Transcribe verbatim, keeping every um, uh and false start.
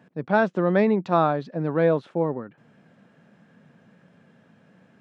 They passed the remaining ties and the rails forward.